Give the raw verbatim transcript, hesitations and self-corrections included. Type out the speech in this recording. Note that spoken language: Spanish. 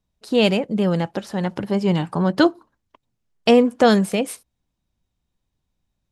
quiere de una persona profesional como tú. Entonces,